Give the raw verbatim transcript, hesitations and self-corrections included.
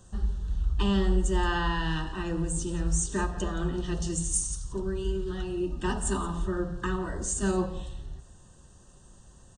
And uh, I was, you know, strapped down and had to scream my guts off for hours. So